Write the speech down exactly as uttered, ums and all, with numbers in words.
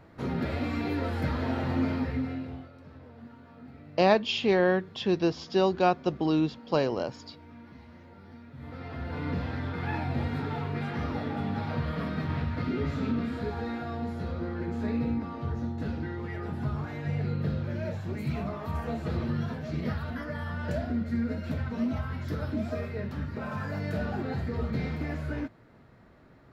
Add Cher to the Still Got the Blues playlist.